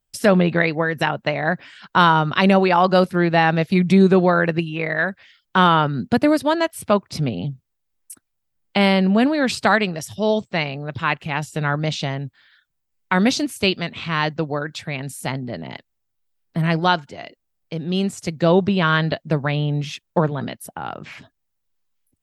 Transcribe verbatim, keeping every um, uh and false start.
so many great words out there. Um, I know we all go through them if you do the word of the year. Um, but there was one that spoke to me. And when we were starting this whole thing, the podcast and our mission, our mission statement had the word transcend in it. And I loved it. It means to go beyond the range or limits of.